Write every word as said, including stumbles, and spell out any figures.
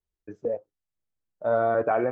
ازاي؟ آه، اتعلمت